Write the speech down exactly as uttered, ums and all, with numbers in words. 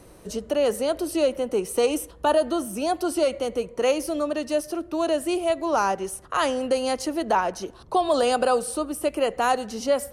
De trezentos e oitenta e seis para duzentos e oitenta e três o número de estruturas irregulares ainda em atividade, como lembra o subsecretário de Gestão